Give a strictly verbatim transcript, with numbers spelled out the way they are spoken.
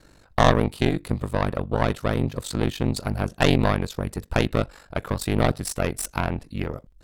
R and Q can provide a wide range of solutions and has A minus rated paper across the United States and Europe.